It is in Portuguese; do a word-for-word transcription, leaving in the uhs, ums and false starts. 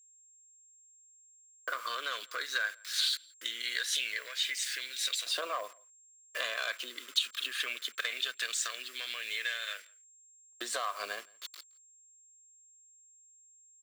Aham, não, pois é. E assim, eu achei esse filme sensacional. É aquele tipo de filme que prende a atenção de uma maneira bizarra, né?